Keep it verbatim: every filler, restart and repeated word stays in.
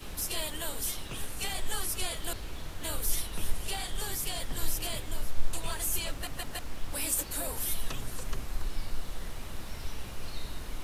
Where's the proof?